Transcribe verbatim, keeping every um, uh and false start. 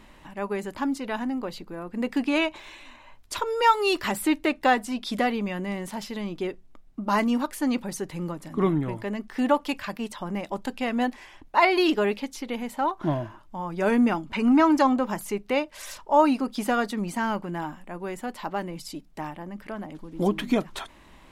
라고 해서 탐지를 하는 것이고요. 근데 그게 천 명이 갔을 때까지 기다리면은 사실은 이게 많이 확산이 벌써 된 거잖아요. 그럼요. 그러니까는 그렇게 가기 전에 어떻게 하면 빨리 이거를 캐치를 해서 어. 어, 열 명, 백 명 정도 봤을 때 어, 이거 기사가 좀 이상하구나라고 해서 잡아낼 수 있다라는 그런 알고리즘입니다. 어떻게 찾...